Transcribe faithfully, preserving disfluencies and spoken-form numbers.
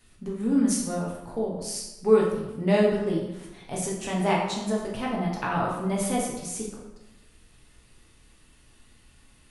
The rumours were, of course, worthy of no belief, as the transactions of the cabinet are of necessity secret.